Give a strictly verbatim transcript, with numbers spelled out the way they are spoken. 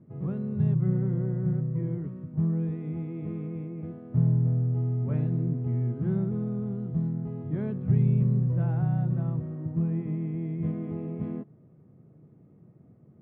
Whenever you're afraid, when you lose your dreams along the way.